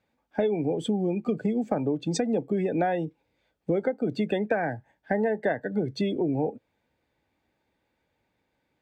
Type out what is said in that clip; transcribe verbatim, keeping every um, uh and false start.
hay ủng hộ xu hướng cực hữu phản đối chính sách nhập cư hiện nay, với các cử tri cánh tả hay ngay cả các cử tri ủng hộ